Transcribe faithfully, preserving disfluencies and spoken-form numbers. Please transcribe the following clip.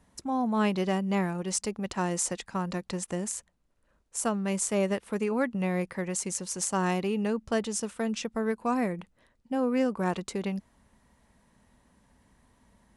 small-minded and narrow to stigmatize such conduct as this. Some may say that for the ordinary courtesies of society no pledges of friendship are required, no real gratitude in